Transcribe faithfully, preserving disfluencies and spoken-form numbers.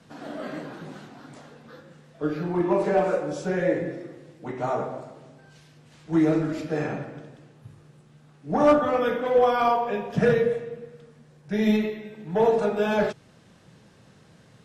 Or should we look at it and say, we got it. We understand. We're going to go out and take the multinational